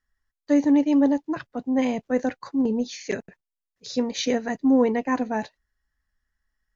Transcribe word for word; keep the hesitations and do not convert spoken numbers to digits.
Doeddwn i ddim yn adnabod neb oedd o'r cwmni neithiwr, felly wnes i yfed mwy nag arfer.